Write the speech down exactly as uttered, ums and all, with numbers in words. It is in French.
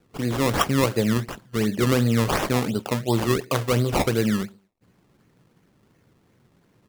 Utilisant un chimie organique dans les dénominations de composés organosolaniers.